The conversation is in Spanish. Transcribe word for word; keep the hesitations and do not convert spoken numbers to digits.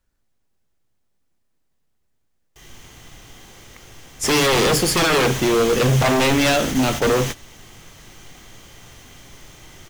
Sí, eso sí era divertido. En pandemia me acuerdo